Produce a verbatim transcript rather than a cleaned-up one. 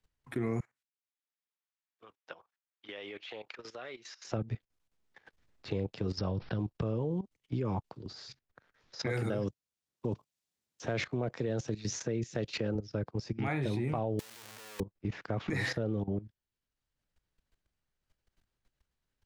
Criou. Então, e aí eu tinha que usar isso, sabe? Tinha que usar o tampão e óculos. Só que daí, eu, pô, você acha que uma criança de seis, sete anos vai conseguir Imagina. tampar o olho e ficar forçando o olho?